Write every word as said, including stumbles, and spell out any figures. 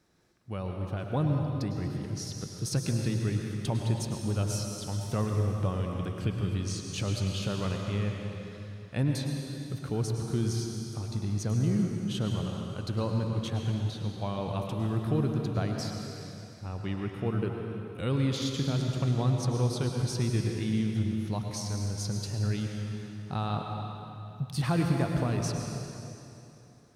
Well, we've had one debrief, yes, but the second debrief, Tom Titt's not with us, so I'm throwing him a bone with a clip of his chosen showrunner here. And, of course, because R T D is our new showrunner, a development which happened a while after we recorded the debate. Uh, we recorded it early-ish two thousand twenty-one, so it also preceded Eve and Flux and the Centenary. Uh, how do you think that plays?